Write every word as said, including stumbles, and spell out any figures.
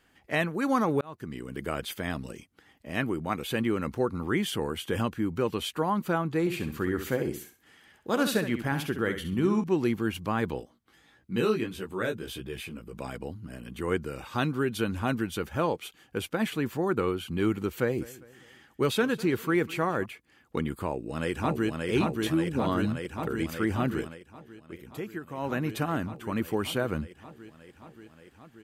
And we want to welcome you into God's family. And we want to send you an important resource to help you build a strong foundation for your faith. Let us send you Pastor Greg's New Believer's Bible. Millions have read this edition of the Bible and enjoyed the hundreds and hundreds of helps, especially for those new to the faith. We'll send it to you free of charge when you call one eight hundred, eight two one, three three zero zero. We can take your call anytime, twenty-four seven.